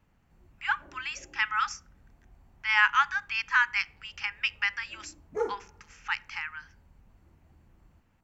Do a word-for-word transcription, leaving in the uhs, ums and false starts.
Beyond police cameras, there are other data that we can make better use of to fight terror.